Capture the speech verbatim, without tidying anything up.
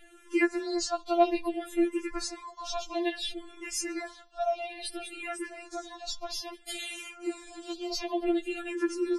Diógenes actuaba como científicos en cosas buenas, deseos para leer estos días de la historia de las cosas. Y se ha comprometido a la intención